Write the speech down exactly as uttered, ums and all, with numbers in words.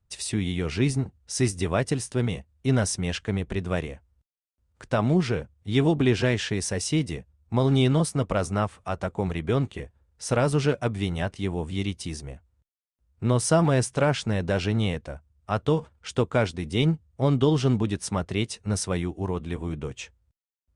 всю ее жизнь с издевательствами и насмешками при дворе. К тому же, его ближайшие соседи, молниеносно прознав о таком ребенке, сразу же обвинят его в еретизме. Но самое страшное даже не это, а то, что каждый день он должен будет смотреть на свою уродливую дочь.